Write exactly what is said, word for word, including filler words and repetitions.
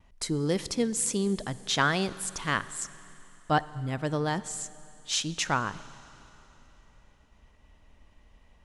To lift him seemed a giant's task, but nevertheless, she tried.